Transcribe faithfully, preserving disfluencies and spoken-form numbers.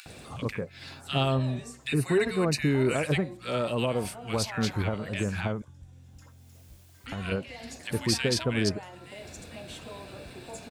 Okay. Um, if we were to go into, I, I think uh, a lot of Westerners who haven't, again, haven't, that if we say somebody is